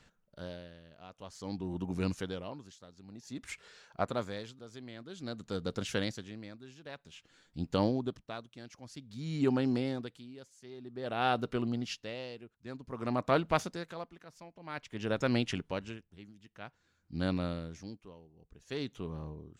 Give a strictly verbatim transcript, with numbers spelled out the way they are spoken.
é, a atuação do, do governo federal nos estados e municípios através das emendas, né, da, da transferência de emendas diretas. Então, o deputado que antes conseguia uma emenda que ia ser liberada pelo Ministério dentro do programa tal, ele passa a ter aquela aplicação automática diretamente. Ele pode reivindicar, né, na, junto ao, ao prefeito, aos